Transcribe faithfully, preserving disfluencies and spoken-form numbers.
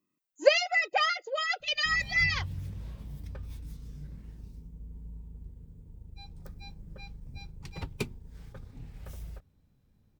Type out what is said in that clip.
Zebra cat's walking on ya!